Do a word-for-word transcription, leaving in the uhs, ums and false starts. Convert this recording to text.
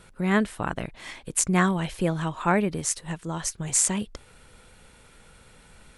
Grandfather, it's now I feel how hard it is to have lost my sight.